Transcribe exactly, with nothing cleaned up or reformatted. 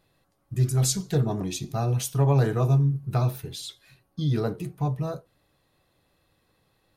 Dins del seu terme municipal es troba l'aeròdrom d'Alfés i l'antic poble